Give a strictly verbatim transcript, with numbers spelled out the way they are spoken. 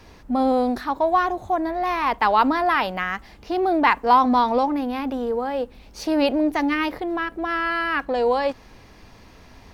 มึงเขาก็ว่าทุกคนนั่นแหละแต่ว่าเมื่อไหร่นะที่มึงแบบลองมองโลกในแง่ดีเว้ยชีวิตมึงจะง่ายขึ้นมากๆเลยเว้ย